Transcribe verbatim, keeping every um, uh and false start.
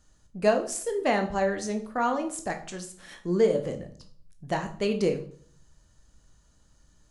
Ghosts and vampires and crawling specters live in it. That they do.